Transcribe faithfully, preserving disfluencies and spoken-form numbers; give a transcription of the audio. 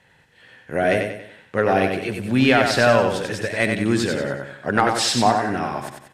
right? But like, if we ourselves as the end user are not smart enough